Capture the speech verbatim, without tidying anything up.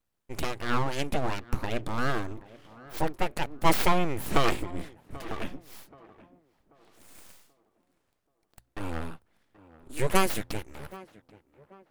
to go into a pipe loan for the, the same thing. uh, you guys are getting